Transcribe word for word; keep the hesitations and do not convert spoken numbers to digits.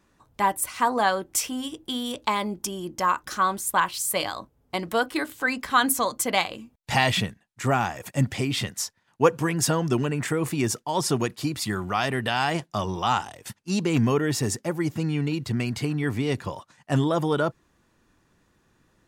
That's hello, T E N D dot com slash sale. And book your free consult today. Passion, drive, and patience. What brings home the winning trophy is also what keeps your ride or die alive. eBay Motors has everything you need to maintain your vehicle and level it up.